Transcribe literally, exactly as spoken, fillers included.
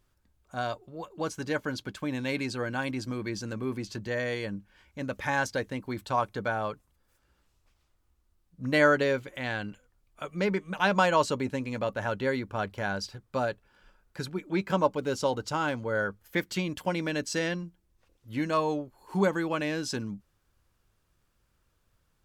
uh, wh- what's the difference between an eighties or a nineties movies and the movies today. And in the past, I think we've talked about narrative, and uh, maybe I might also be thinking about the How Dare You podcast, but because we, we come up with this all the time where fifteen, twenty minutes in, you know who everyone is and